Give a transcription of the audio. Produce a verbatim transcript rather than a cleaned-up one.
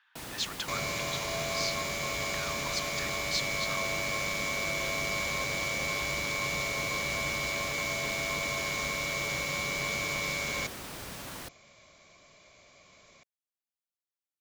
This retirement is girl must be taking years old.